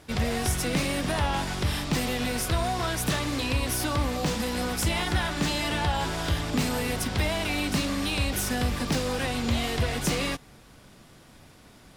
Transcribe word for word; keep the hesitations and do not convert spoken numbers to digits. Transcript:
Без тебя перелистнула страницу, увидела все номера, милая, теперь единица, которая не до тебя.